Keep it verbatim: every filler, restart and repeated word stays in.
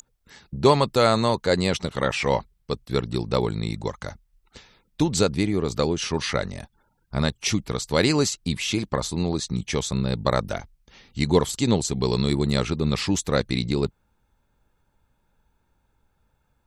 «Дома-то оно, конечно, хорошо», — подтвердил довольный Егорка. Тут за дверью раздалось шуршание. Она чуть растворилась, и в щель просунулась нечесанная борода. Егор вскинулся было, но его неожиданно шустро опередила